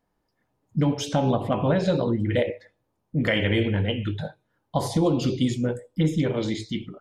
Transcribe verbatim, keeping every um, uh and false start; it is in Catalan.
No obstant la feblesa del llibret, gairebé una anècdota, el seu exotisme és irresistible.